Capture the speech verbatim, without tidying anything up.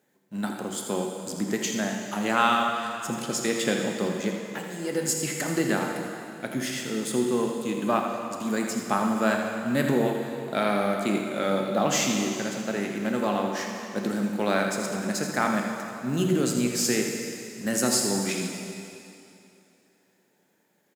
Naprosto zbytečné. A já jsem přesvědčen o tom, že ani jeden z těch kandidátů, ať už jsou to ti dva zbývající pánové, nebo uh, ti uh, další, které jsem tady jmenovala už ve druhém kole, se s nimi nesetkáme, nikdo z nich si nezaslouží